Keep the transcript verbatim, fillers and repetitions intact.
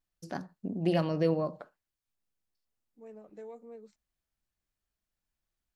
gusta, digamos, de Walk? Bueno, The Walk me gusta